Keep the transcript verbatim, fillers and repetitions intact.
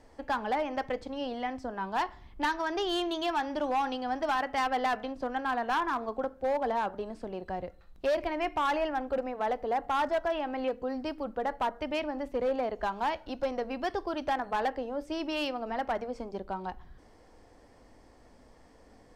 இருக்காங்களே எந்த பிரச்சனையும் இல்லைன்னு சொன்னாங்க. நாங்கள் வந்து ஈவினிங்கே வந்துடுவோம், நீங்கள் வந்து வர தேவையில்லை அப்படின்னு சொன்னனால தான் நான் அவங்க கூட போகலை அப்படின்னு சொல்லியிருக்காரு. ஏற்கனவே பாலியல் வன்கொடுமை வழக்கில் பாஜக எம்எல்ஏ குல்தீப் உட்பட பத்து பேர் வந்து சிறையில் இருக்காங்க. இப்போ இந்த விபத்து குறித்தான வழக்கையும் சிபிஐ இவங்க மேலே பதிவு செஞ்சுருக்காங்க.